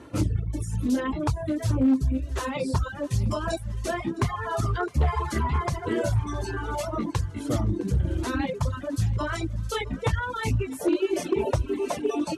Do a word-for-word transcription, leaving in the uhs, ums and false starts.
My life, I was was, but now I'm back. I was fine, but now I can see.